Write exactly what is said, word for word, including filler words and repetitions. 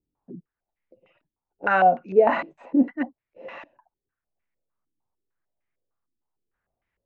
Uh, yes.